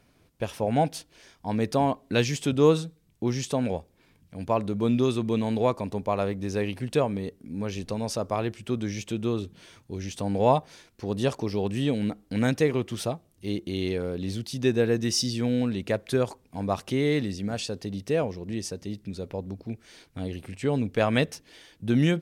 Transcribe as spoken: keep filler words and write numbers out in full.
performante en mettant la juste dose au juste endroit. On parle de bonne dose au bon endroit quand on parle avec des agriculteurs, mais moi j'ai tendance à parler plutôt de juste dose au juste endroit pour dire qu'aujourd'hui on, on intègre tout ça et, et euh, les outils d'aide à la décision, les capteurs embarqués, les images satellitaires, aujourd'hui les satellites nous apportent beaucoup dans l'agriculture, nous permettent de mieux